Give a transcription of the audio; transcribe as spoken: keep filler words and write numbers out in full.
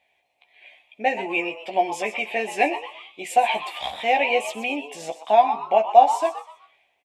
ما d win tlemẓit ifazen, iṣaḥ-d fexxir, yasmin, tzeqqa, baṭas,